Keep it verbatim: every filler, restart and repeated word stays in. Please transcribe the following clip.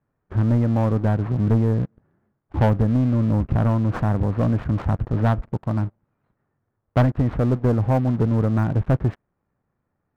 همه ما رو در زمره خادمین و نوکران و سربازانشون ثبت و ضبط بکنن، برای که انشالله دلهامون به نور معرفتش